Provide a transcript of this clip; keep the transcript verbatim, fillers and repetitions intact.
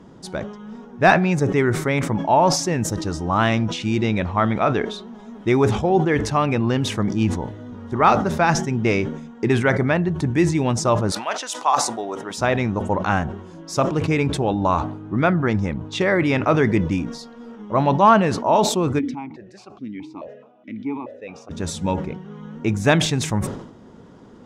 That means that they refrain from all sins such as lying, cheating, and harming others. They withhold their tongue and limbs from evil. Throughout the fasting day, it is recommended to busy oneself as much as possible with reciting the Quran, supplicating to Allah, remembering Him, charity, and other good deeds. Ramadan is also a good time to discipline yourself and give up things such as smoking. Exemptions from